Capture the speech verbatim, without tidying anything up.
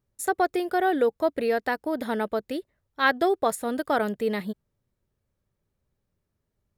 ବାଚସ୍ପତିଙ୍କର ଲୋକପ୍ରିୟତାକୁ ଧନପତି ଆଦୌ ପସନ୍ଦ କରନ୍ତି ନାହିଁ ।